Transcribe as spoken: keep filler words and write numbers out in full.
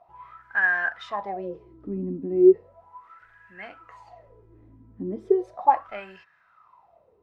uh, shadowy green and blue mix. And this is quite a